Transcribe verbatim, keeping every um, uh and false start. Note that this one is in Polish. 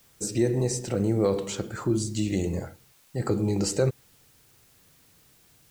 Zwiernie stroniły od przepychu zdziwienia, jak od niedostępnej